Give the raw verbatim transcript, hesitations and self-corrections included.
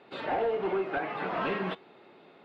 all the way back to men's